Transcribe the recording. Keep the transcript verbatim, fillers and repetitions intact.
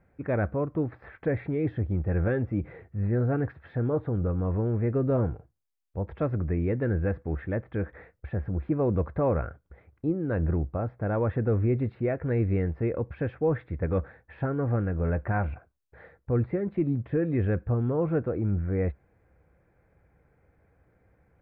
Kilka raportów z wcześniejszych interwencji związanych z przemocą domową w jego domu. Podczas gdy jeden zespół śledczych przesłuchiwał doktora, inna grupa starała się dowiedzieć jak najwięcej o przeszłości tego szanowanego lekarza. Policjanci liczyli, że pomoże to im wyjaśnić